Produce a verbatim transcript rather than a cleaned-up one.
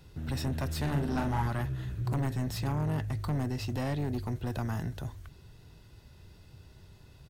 Presentazione dell'amore come tensione e come desiderio di completamento.